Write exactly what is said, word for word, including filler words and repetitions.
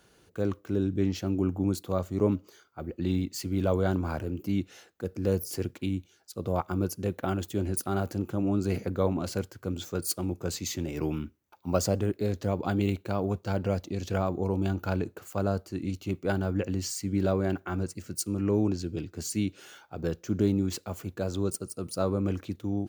ክልል ቤንሻንጉል ጉሙዝ ተዋፊሮም ኣብ ልዕሊ ሲቪላውያን ማሕረምቲ ቅትለት ስርቂ ጸጥዋ ዓመፅ ደቂ ኣንስትዮን ህፃናትን ከምኡውን ዘይሕጋዊ ማእሰርቲ ከም ዝፈጸሙ ከሲሱ ነይሩ ኣምባሳደር ኤርትራ ኣብ ኣሜሪካ ወተሃደራት ኤርትራ ኣብ ኦሮሚያን ካልእ ክፋላት ኢትዮጵያ ናብ ልዕሊ ሲቪላውያን ዓመፅ ይፍጽሙ ኣለዉ ንዝብል ክሲ ኣብ ቱዴይ ኒውስ ኣፍሪካ ዝወፀ ጸብጻብ ኣመልኪቱ